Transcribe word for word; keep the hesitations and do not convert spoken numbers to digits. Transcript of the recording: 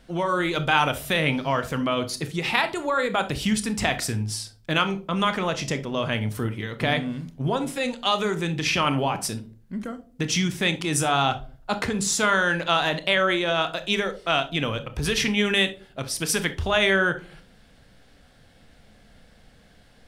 worry about a thing, Arthur Moats. If you had to worry about the Houston Texans, and I'm I'm not going to let you take the low-hanging fruit here, okay? Mm-hmm. One thing other than Deshaun Watson okay. that you think is a, a concern, uh, an area, uh, either uh, you know, a position unit, a specific player.